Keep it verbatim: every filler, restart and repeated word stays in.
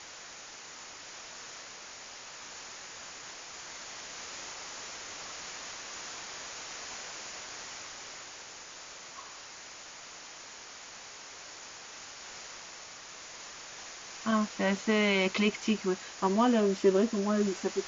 Ah, c'est assez éclectique, oui. Enfin, moi, là, c'est vrai que moi, ça fait